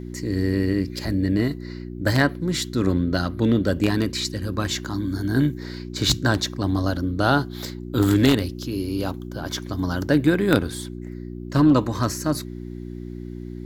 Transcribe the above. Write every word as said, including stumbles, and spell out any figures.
kendini dayatmış durumda. Bunu da Diyanet İşleri Başkanlığı'nın çeşitli açıklamalarında övünerek yaptığı açıklamalarda görüyoruz. Tam da bu hassas